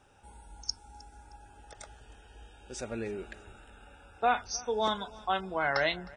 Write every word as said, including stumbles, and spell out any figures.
Let's have a look. That's the one I'm wearing.